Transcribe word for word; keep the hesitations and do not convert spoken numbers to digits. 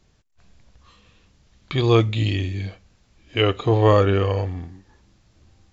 пелагея и аквариум